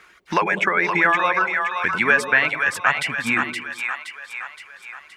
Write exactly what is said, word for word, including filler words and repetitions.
Low intro A P R lover, with U S Bank, it's up to you.